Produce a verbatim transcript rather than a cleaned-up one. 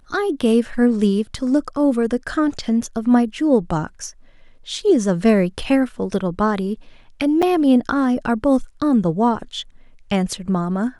I gave her leave to look over the contents of my jewel box. She is a very careful little body, and Mammy and I are both on the watch," answered Mamma.